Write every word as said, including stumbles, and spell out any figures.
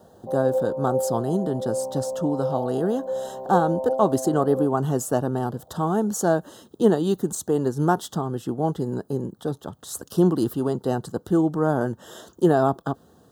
Go for months on end and just, just tour the whole area. Um, but obviously not everyone has that amount of time. So, you know, you can spend as much time as you want in in just, just the Kimberley if you went down to the Pilbara and, you know, up, up